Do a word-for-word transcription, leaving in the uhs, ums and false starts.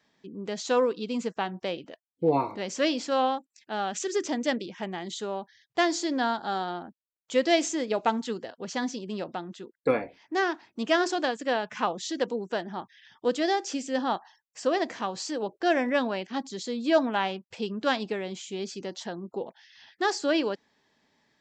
你的收入一定是翻倍的。哇，对，所以说呃，是不是成正比很难说，但是呢呃，绝对是有帮助的，我相信一定有帮助。对，那你刚刚说的这个考试的部分哈，我觉得其实哈，所谓的考试，我个人认为它只是用来评断一个人学习的成果。那所以我